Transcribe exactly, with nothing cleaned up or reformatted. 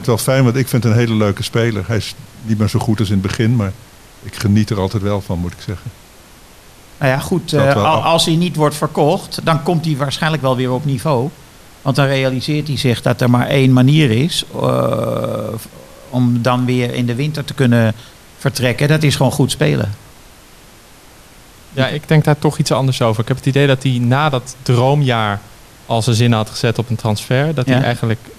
Het is wel fijn, want ik vind het een hele leuke speler. Hij is niet meer zo goed als in het begin, maar ik geniet er altijd wel van, moet ik zeggen. Nou ja, goed. Uh, als hij niet wordt verkocht, dan komt hij waarschijnlijk wel weer op niveau. Want dan realiseert hij zich dat er maar één manier is uh, om dan weer in de winter te kunnen vertrekken. Dat is gewoon goed spelen. Ja, ik denk daar toch iets anders over. Ik heb het idee dat hij na dat droomjaar al zijn zin had gezet op een transfer. Dat ja. hij eigenlijk